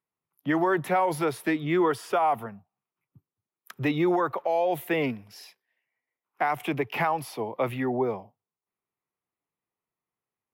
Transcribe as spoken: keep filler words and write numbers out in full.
Your word tells us that you are sovereign, that you work all things after the counsel of your will.